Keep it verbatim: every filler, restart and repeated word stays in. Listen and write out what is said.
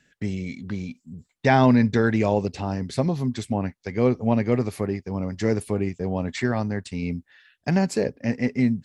be be down and dirty all the time. Some of them just want to they go want to go to the footy. They want to enjoy the footy. They want to cheer on their team, and that's it. And, and